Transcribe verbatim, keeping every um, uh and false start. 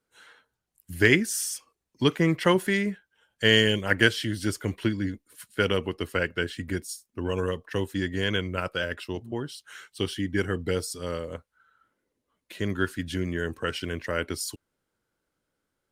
vase looking trophy. And I guess she's just completely fed up with the fact that she gets the runner-up trophy again and not the actual Porsche. So she did her best uh, Ken Griffey Junior impression and tried to sw-